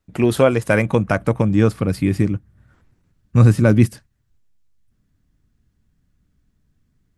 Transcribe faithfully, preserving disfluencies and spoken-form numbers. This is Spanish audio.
incluso al estar en contacto con Dios, por así decirlo. No sé si la has visto.